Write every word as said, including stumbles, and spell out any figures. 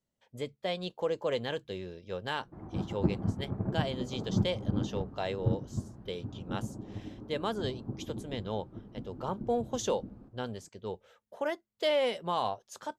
絶対にこれこれなるというような表現ですね。が エヌジー としてあの紹介をしていきます。で、まず一つ目の、えっと、元本保証なんですけど、これって、まあ、使っ